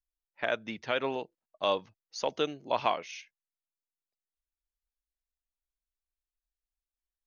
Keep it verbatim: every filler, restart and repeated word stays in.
had the title of Sultan Lahaj.